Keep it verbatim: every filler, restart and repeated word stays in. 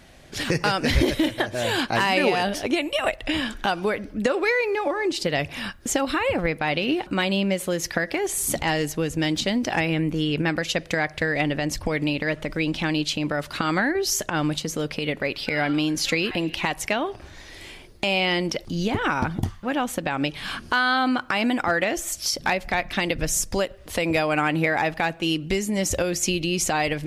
Um, I, I knew uh, it. I knew it. Um, we're, though wearing no orange today. So hi, everybody. My name is Liz Kirkus. As was mentioned, I am the Membership Director and Events Coordinator at the Greene County Chamber of Commerce, um, which is located right here on Main Street in Catskill. And yeah, what else about me? Um, I'm an artist. I've got kind of a split thing going on here. I've got the business O C D side of